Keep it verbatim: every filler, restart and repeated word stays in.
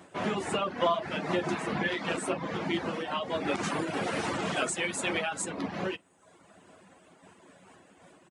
Feel so buff and hips as big as some of the people we have on the tour. No, seriously, we have some pretty